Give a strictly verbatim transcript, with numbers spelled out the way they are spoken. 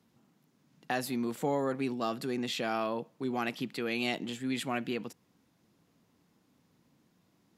as we move forward. We love doing the show. We want to keep doing it, and just we just want to be able to